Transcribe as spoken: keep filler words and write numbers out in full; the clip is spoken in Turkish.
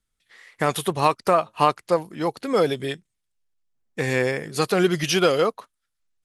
Yani tutup halkta halkta yok değil mi öyle bir e, zaten öyle bir gücü de yok.